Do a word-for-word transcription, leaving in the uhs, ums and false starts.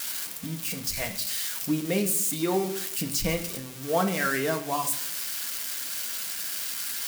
Be content. We may feel content in one area while